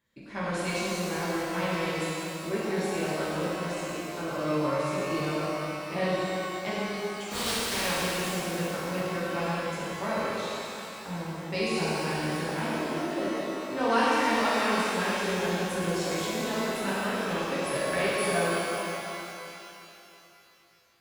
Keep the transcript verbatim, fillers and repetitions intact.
conversations around your findings with your C F O, with your C O O or C E O, and and try to figure out maybe something different with your governance approach um, based on the findings. And I don't know that, you know, a lot of times our job is not to governance administration. You know, if it's not working, don't fix it, right? So